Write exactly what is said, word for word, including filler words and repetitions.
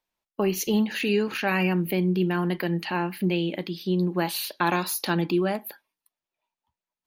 Oes unrhyw rai am fynd i mewn y gyntaf neu ydy hi'n well aros tan y diwedd?